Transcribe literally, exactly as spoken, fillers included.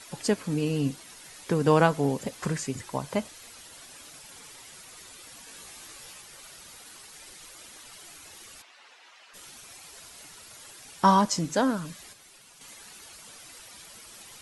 억제품이 또 너라고 부를 수 있을 것 같아? 아, 진짜?